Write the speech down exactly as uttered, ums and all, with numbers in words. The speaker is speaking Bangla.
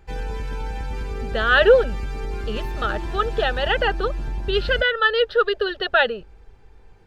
দারুণ! এই স্মার্টফোন ক্যামেরাটা তো পেশাদার মানের ছবি তুলতে পারে।